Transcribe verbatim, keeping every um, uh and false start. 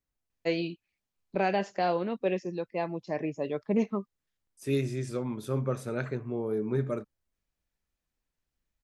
Hay raras cada uno, pero eso es lo que da mucha risa, yo creo. Sí, sí, son, son personajes muy, muy particulares.